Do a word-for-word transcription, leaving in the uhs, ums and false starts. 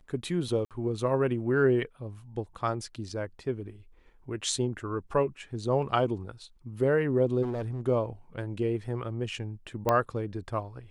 Kutuzov, who was already weary of Bolkonsky's activity, which seemed to reproach his own idleness, very readily let him go, and gave him a mission to Barclay de Tolly.